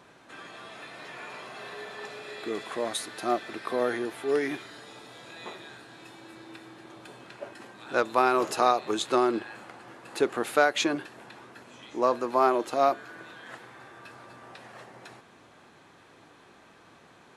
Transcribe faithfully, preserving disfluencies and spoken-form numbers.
Go across the top of the car here for you. That vinyl top was done to perfection. Love the vinyl top.